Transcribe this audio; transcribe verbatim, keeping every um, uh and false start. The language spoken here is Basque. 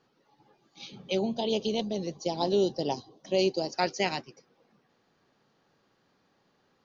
Egunkariek independentzia galdu dutela, kreditua ez galtzeagatik.